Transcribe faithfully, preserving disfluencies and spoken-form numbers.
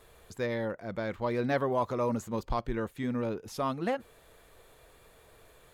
there about Why You'll Never Walk Alone is the most popular funeral song. Let